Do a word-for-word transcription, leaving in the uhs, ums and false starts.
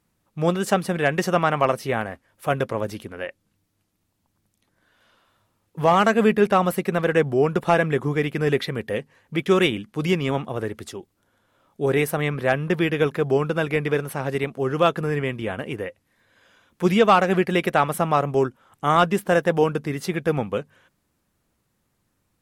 മൂന്ന് ദശാംശം രണ്ട് ശതമാനം വളർച്ചയാണ് ഫണ്ട് പ്രവചിക്കുന്നത്. വാടക വീട്ടിൽ താമസിക്കുന്നവരുടെ ബോണ്ട് ഭാരം ലഘൂകരിക്കുന്നത് ലക്ഷ്യമിട്ട് വിക്ടോറിയയിൽ പുതിയ നിയമം അവതരിപ്പിച്ചു. ഒരേ സമയം രണ്ട് വീടുകൾക്ക് ബോണ്ട് നൽകേണ്ടി വരുന്ന സാഹചര്യം ഒഴിവാക്കുന്നതിന് വേണ്ടിയാണ് ഇത്. പുതിയ വാടക വീട്ടിലേക്ക് താമസം മാറുമ്പോൾ ആദ്യ സ്ഥലത്തെ ബോണ്ട് തിരിച്ചു കിട്ടും മുമ്പ്